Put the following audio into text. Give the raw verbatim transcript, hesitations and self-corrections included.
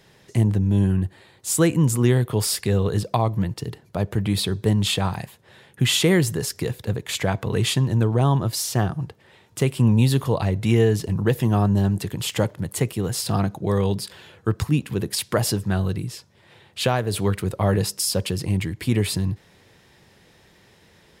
and the Moon, Slayton's lyrical skill is augmented by producer Ben Shive, who shares this gift of extrapolation in the realm of sound, taking musical ideas and riffing on them to construct meticulous sonic worlds replete with expressive melodies. Shive has worked with artists such as Andrew Peterson,